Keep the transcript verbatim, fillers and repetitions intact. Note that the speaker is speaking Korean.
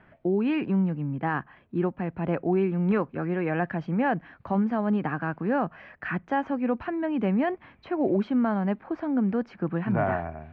오일육육입니다. 일오팔팔 오일육육 여기로 연락하시면 검사원이 나가고요. 가짜 석유로 판명이 되면 최고 오십만 원의 포상금도 지급을 합니다. 네.